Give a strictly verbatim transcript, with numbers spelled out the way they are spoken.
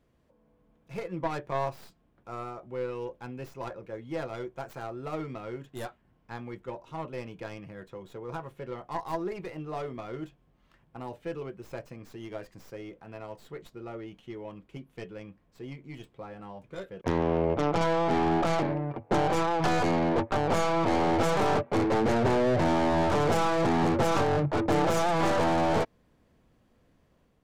hit and bypass uh, will, and this light will go yellow. That's our low mode. Yeah. And we've got hardly any gain here at all. So we'll have a fiddle. I'll, I'll leave it in low mode, and I'll fiddle with the settings so you guys can see, and then I'll switch the low E Q on, keep fiddling. So you, you just play and I'll Good. fiddle.